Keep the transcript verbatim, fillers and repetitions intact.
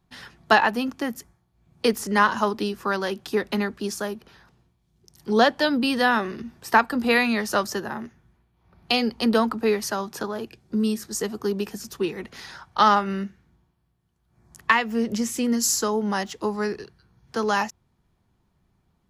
But I think that's it's not healthy for like your inner peace. Like, let them be them. Stop comparing yourself to them. And and don't compare yourself to like me specifically, because it's weird. Um I've just seen this so much over the last